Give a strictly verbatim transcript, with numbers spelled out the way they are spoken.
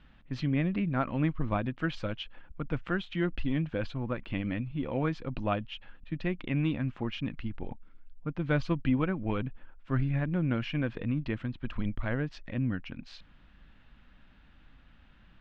His humanity not only provided for such, but the first European vessel that came in he always obliged to take in the unfortunate people, let the vessel be what it would, for he had no notion of any difference between pirates and merchants.